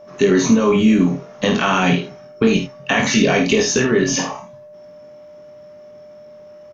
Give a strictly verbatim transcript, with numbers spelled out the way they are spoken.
There is no you and I. Wait, actually, I guess there is.